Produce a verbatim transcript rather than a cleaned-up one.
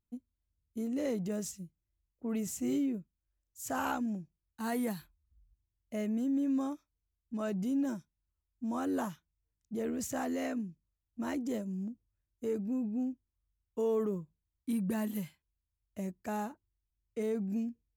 ilé ìjọsìn, kùrìsíyù, sáàmù, àyà, ẹ̀mí mímọ́, mọ̀dínà, mọ́là, jerúsálẹ́mù, májẹ̀mú, egungun, orò, ìgbàlẹ̀, ẹ̀ka eégún.